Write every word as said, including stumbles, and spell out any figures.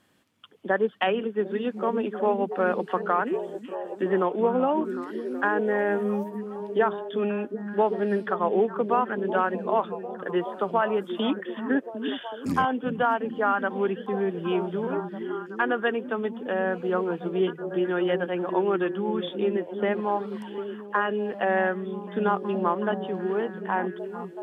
Dat is eigenlijk dus gekomen. Ik was op, uh, op vakantie, dus in een oorlog. En um, ja, toen waren we in een karaokebar en toen dacht ik, oh, dat is toch wel iets chics. En toen dacht ik, ja, dat moet ik gewoon heen doen. En dan ben ik dan met uh, bij jongen, zo wie bijna iedereen onder de douche in het zimmer. En um, toen had mijn mam dat gehoord. En